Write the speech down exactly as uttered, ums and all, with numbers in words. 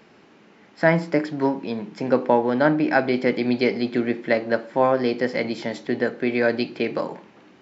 Science textbooks in Singapore will not be updated immediately to reflect the four latest additions to the periodic table.